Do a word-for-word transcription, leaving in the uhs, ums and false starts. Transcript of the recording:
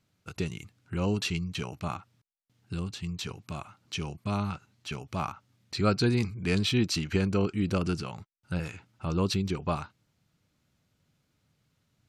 的电影《柔情酒吧》。柔情酒吧，酒吧，酒吧。奇怪，最近连续几篇都遇到这种，哎，好，柔情酒吧。